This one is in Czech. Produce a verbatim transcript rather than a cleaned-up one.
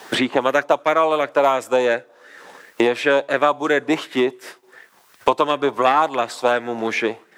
hříchem. A tak ta paralela, která zde je, je, že Eva bude dychtit potom, aby vládla svému muži,